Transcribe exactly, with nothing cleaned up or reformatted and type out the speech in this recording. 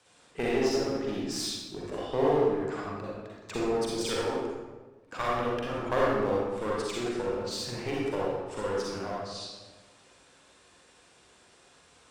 is of peace with the whole of your conduct towards Mister Hope, conduct unpardonable for its truthfulness and hateful for its malice.